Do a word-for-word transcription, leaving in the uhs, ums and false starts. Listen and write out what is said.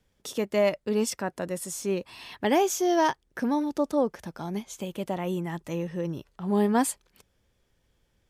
聞けて嬉しかったですし、まあ、来週は熊本トークとかをねしていけたらいいなというふうに思います。